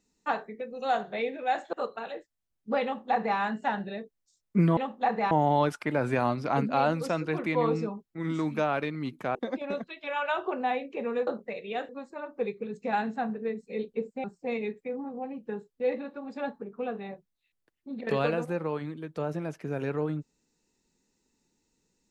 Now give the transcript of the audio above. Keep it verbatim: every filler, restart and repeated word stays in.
A ti te gustan las veinte más totales. Bueno, las de Adam Sandler. No, Bueno, las de Adam no, es que las de Adam, es mi Adam gusto Sandler tiene un, culposo. un lugar en mi casa. Yo no estoy, yo no he hablado con nadie que no le tonterías gustan las películas que Adam Sandler es, el, es, no sé, es que es muy bonito. Yo disfruto mucho las películas de él. Yo Todas las recuerdo, de Robin, todas en las que sale Robin